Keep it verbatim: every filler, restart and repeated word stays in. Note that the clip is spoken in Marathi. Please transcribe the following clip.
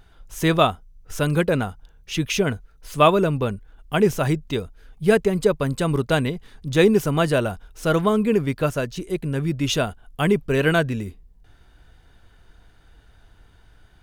सेवा, संघटना, शिक्षण, स्वावलंबन आणि साहित्य ह्या त्यांच्या पंचामृताने जैन समाजाला सर्वांगीण विकासाची एक नवी दिशा आणि प्रेरणा दिली.